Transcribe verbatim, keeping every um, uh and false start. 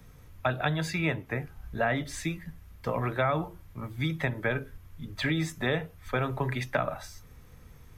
Al año siguiente, Leipzig, Torgau, Wittenberg y Dresde fueron conquistadas.